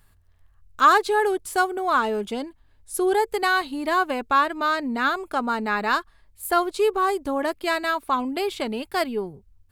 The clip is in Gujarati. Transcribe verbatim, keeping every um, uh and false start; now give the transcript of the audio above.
આ જળઉત્સવનું આયોજન સુરતના હીરા વેપારમાં નામ કમાનારા સવજીભાઈ ધોળકિયાના ફાઉન્ડેશને કર્યું.